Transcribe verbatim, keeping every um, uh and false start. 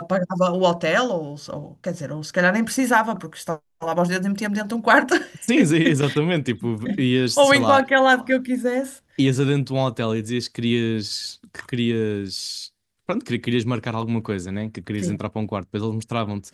pagava o hotel, ou, ou quer dizer, ou se calhar nem precisava, porque estalava os dedos e metia-me dentro de um quarto, Sim, sim, exatamente. Tipo, ias, ou sei em lá, qualquer lado que eu quisesse. ias adentro de um hotel e dizias que querias, que querias, pronto, que querias marcar alguma coisa, né? Que querias Sim. entrar para um quarto. Depois eles mostravam-te